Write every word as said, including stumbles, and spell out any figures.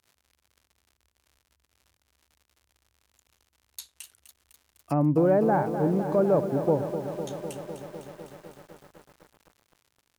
Umbrella oníkọ́lọ̀ púpọ̀.